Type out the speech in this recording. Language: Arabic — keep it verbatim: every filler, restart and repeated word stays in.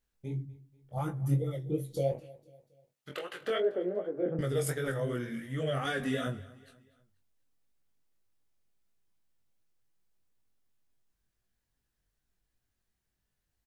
عدي بقى كفته. انت كنت بتعمل ايه في يومك ازاي في المدرسه كده او اليوم العادي يعني؟